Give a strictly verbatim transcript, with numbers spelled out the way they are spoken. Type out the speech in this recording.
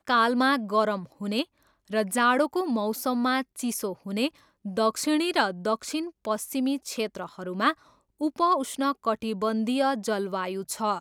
शीतकालमा गरम हुने र जाडोको मौसममा चिसो हुने दक्षिणी र दक्षिणपश्चिमी क्षेत्रहरूमा उप उष्णकटिबन्धीय जलवायु छ।